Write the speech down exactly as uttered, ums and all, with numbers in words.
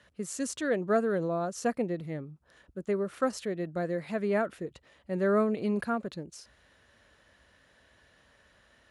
His sister and brother-in-law seconded him, but they were frustrated by their heavy outfit and their own incompetence.